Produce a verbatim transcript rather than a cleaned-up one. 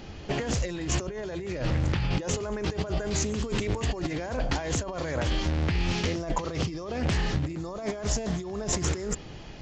en la historia de la liga. Ya solamente faltan cinco equipos por llegar a esa barrera. En la corregidora, Dinora Garza dio una asistencia